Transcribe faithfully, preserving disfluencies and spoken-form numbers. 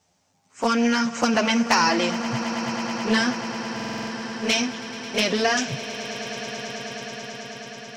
Fon, fondamentali. N, ne, nel.